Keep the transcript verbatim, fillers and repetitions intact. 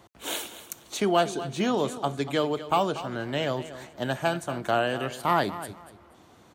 She was jealous of the girl with polish on her nails and a handsome guy at her side.